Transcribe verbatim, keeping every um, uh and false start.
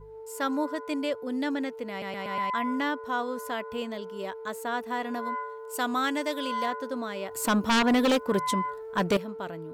സമൂഹത്തിന്റെ ഉന്നമനത്തിനായി അണ്ണ ഭാവു സാഠെ നൽകിയ അസാധാരണവും സമാനതകളില്ലാത്തതുമായ സംഭാവനകളെക്കുറിച്ചും അദ്ദേഹം പറഞ്ഞു.